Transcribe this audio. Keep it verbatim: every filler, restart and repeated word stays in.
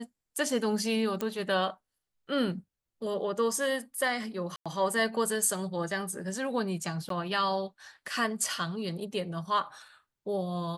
这些东西我都觉得，嗯，我我都是在有好好在过着生活这样子。可是如果你讲说要看长远一点的话，